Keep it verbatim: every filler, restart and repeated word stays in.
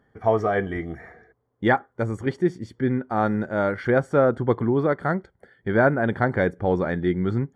Pause einlegen. Ja, das ist richtig. Ich bin an äh, schwerster Tuberkulose erkrankt. Wir werden eine Krankheitspause einlegen müssen.